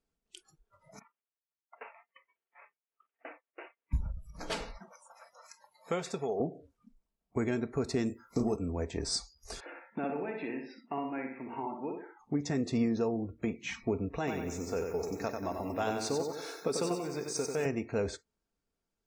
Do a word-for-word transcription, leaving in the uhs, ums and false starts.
First of all, we're going to put in the wooden wedges. Now the wedges are made from hardwood. We tend to use old beech wooden planes and so forth and cut them up on the bandsaw, but so long as it's a fairly close